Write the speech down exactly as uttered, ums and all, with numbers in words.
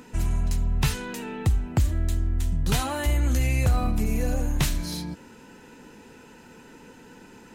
Blindly obvious.